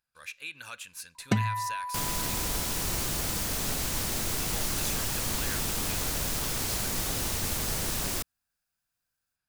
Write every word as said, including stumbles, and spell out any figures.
rush. Aiden Hutchinson, two and a half sacks. The most disruptive player.